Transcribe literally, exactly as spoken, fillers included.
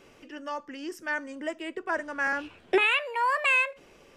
இருந்தோம் please ma'am நீங்களே கேட்டு பாருங்க மேம் மேம் நோ மேம்